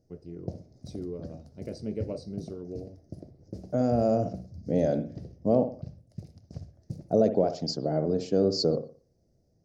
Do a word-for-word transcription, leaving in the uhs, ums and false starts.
with you to, uh, I guess, make it less miserable? Uh, man, well, I like watching survivalist shows, so